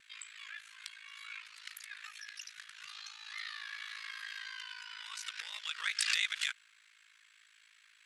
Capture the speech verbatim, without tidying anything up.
Lost the ball, went right to David.